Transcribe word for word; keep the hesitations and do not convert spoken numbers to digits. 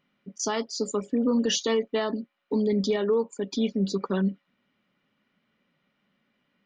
Zeit zur Verfügung gestellt werden, um den Dialog vertiefen zu können.